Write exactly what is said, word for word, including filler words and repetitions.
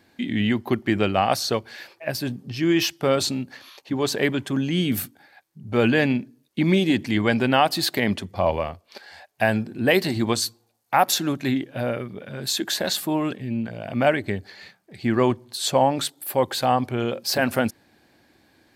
You could be the last. So as a Jewish person, he was able to leave Berlin immediately when the Nazis came to power. And later he was absolutely uh, uh, successful in uh, America. He wrote songs, for example, San Francisco.